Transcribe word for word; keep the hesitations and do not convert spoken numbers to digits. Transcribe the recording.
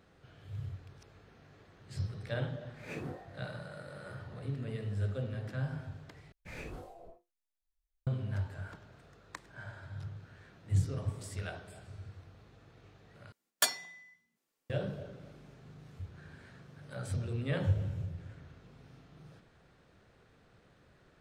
disebutkan wa imma yanzaghannaka naka di surah Fussilat. Ya, sebelumnya